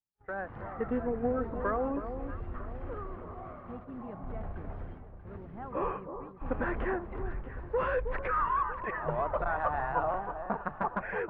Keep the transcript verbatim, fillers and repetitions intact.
It didn't work, bros. Taking the objective. A little help. The backhand. Let's go. What the hell?